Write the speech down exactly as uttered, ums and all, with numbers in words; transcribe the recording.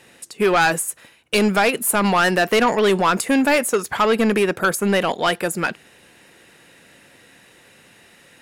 to us invite someone that they don't really want to invite, so it's probably going to be the person they don't like as much.